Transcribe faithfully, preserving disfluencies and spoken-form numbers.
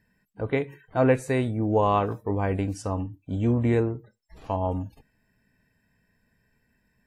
Okay, now let's say you are providing some U D L from